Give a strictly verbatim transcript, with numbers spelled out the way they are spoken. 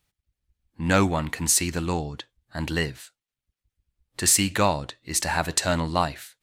No one can see the Lord and live. To see God is to have eternal life